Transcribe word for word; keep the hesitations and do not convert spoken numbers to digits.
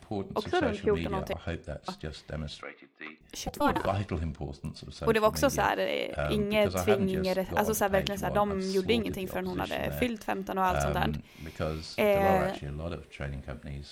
importance of social media. Någonting. I hope that's just demonstrated the vital importance of social media. Och det var också så här, um, inget tving, inget, alltså så här, verkligen så här, de gjorde ingenting förrän hon hade fyllt femton och allt um, sånt där. Because there are actually a lot of training companies